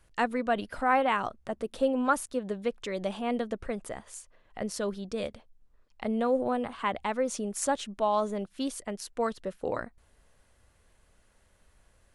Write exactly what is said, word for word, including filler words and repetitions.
Everybody cried out that the king must give the victor the hand of the princess, and so he did. And no one had ever seen such balls and feasts and sports before.